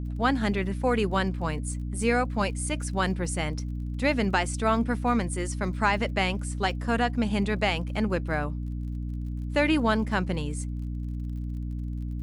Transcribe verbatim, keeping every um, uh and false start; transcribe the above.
one hundred forty-one points, zero point six one percent, driven by strong performances from private banks like Kotak Mahindra Bank and Wipro. thirty-one companies.